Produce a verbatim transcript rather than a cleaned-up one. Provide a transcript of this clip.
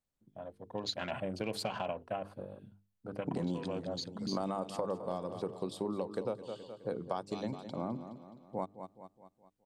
يعني في كورس، يعني هينزلوا في صحراء وبتاع في بيتر كول سول جميل برضه نفس جميل، ما القصة. انا هتفرج بقى على بيتر كول سول لو كده. ابعتي اللينك تمام.